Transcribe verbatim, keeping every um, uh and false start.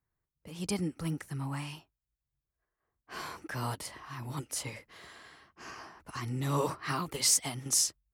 but he didn't blink them away. God, I want to, but I know how this ends.